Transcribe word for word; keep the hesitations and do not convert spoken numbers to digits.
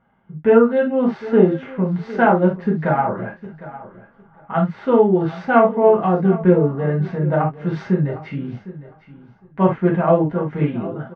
Building was searched from cellar to garret, and so were several other buildings in that vicinity, but without avail.